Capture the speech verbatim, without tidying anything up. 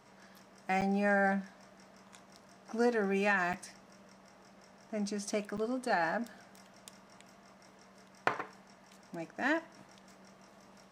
and your glitter react, then just take a little dab like that,